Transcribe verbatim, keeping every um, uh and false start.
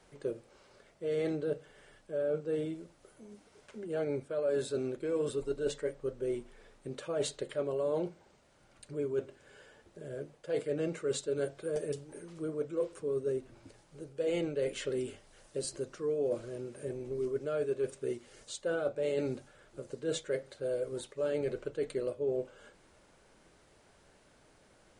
And uh, uh, the young fellows and the girls of the district would be enticed to come along. We would uh, take an interest in it. Uh, and we would look for the the band actually as the draw, and, and we would know that if the star band of the district uh, was playing at a particular hall,